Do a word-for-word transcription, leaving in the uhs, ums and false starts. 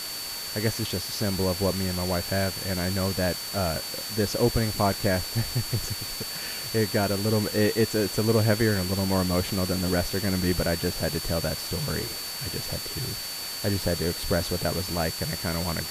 I guess it's just a symbol of what me and my wife have, and I know that uh, this opening podcast, it got a little, it, it's a, it's a little heavier and a little more emotional than the rest are going to be, but I just had to tell that story. I just had to, I just had to express what that was like, and I kind of want to